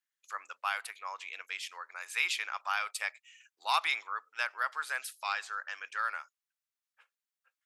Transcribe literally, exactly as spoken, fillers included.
from the Biotechnology Innovation Organization, a biotech lobbying group that represents Pfizer and Moderna.